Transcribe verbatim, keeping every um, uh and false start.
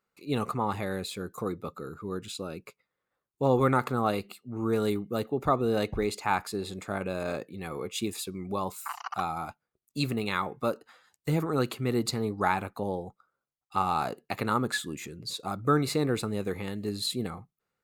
you know, Kamala Harris or Cory Booker, who are just like, well, we're not going to like really like, we'll probably like raise taxes and try to, you know, achieve some wealth uh, evening out, but they haven't really committed to any radical uh, economic solutions. Uh, Bernie Sanders, on the other hand, is, you know,